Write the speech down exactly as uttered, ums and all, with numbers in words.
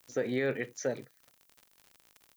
the year itself.